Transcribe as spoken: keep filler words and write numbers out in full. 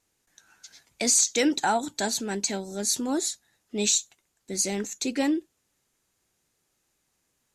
Es stimmt auch, dass man Terrorismus nicht besänftigen